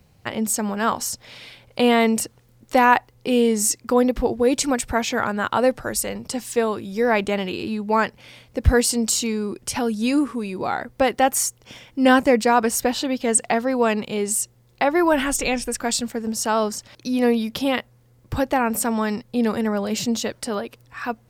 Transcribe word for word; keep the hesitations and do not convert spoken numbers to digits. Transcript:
in someone else. And that is going to put way too much pressure on that other person to fill your identity. You want the person to tell you who you are, but that's not their job, especially because everyone is, everyone has to answer this question for themselves. You know, you can't put that on someone, you know, in a relationship to like have